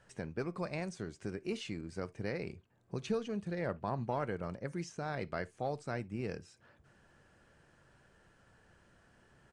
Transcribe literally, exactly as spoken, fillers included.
and biblical answers to the issues of today. Well, children today are bombarded on every side by false ideas.